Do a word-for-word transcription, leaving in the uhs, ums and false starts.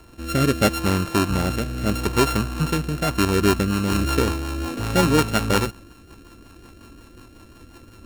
Side effects may include nausea, constipation, and drinking coffee later than you know you should, and will affect later.